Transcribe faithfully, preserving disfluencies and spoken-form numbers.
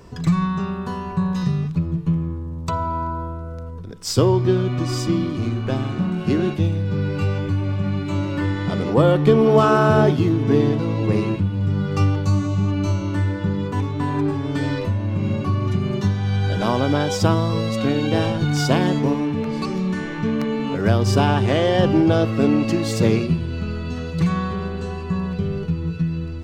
And it's so good to see you back here again. I've been working while you've been away. And all of my songs turned out sad ones, or else I had nothing to say.